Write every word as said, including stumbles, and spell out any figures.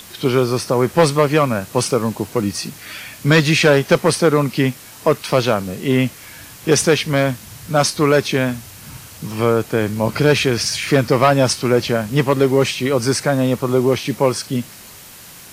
które zostały pozbawione posterunków policji. My dzisiaj te posterunki odtwarzamy i jesteśmy na stulecie, w tym okresie świętowania stulecia niepodległości, odzyskania niepodległości Polski.